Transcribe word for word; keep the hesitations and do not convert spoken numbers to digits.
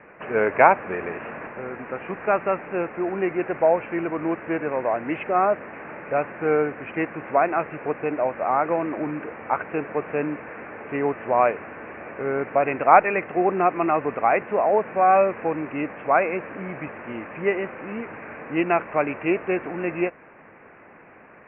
Äh, Gas wähle ich. Das Schutzgas, das für unlegierte Baustile benutzt wird, ist also ein Mischgas. Das besteht zu zweiundachtzig Prozent aus Argon und achtzehn Prozent C O zwei. Bei den Drahtelektroden hat man also drei zur Auswahl, von G zwei S I bis G vier S I, je nach Qualität des unlegierten